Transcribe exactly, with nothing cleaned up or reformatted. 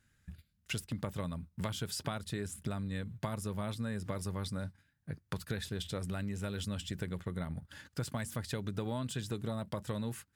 wszystkim patronom. Wasze wsparcie jest dla mnie bardzo ważne, jest bardzo ważne, jak podkreślę jeszcze raz, dla niezależności tego programu. Kto z Państwa chciałby dołączyć do grona patronów,